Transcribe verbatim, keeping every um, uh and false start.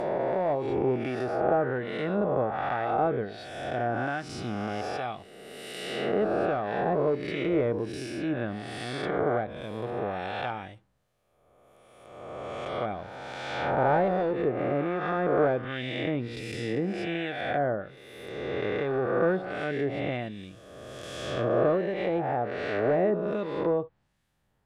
all will be discovered in the book by others that I have not seen myself. If so, I hope to be able to see them and to correct them before I die. twelve. But I hope if any of my brethren think to convince me of error, they will first understand me, so that they have read the book